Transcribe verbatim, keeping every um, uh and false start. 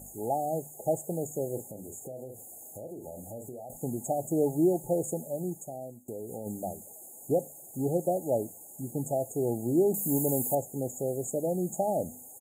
live customer service from Discover, everyone has the option to talk to a real person anytime, day or night. Yep, you heard that right. You can talk to a real human in customer service at any time.